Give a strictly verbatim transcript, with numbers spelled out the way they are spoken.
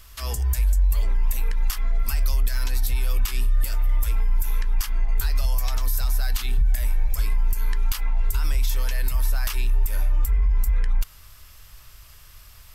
Oh, hey, oh, hey. Might go down as G O D, yeah, wait. I go hard on Southside G, hey, wait. I make sure that Northside E, yeah.